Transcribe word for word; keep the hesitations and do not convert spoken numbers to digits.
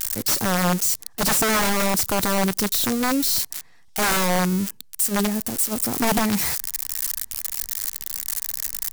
and I just know I wanted to go down the digital route. Um, so yeah, that's what got me here.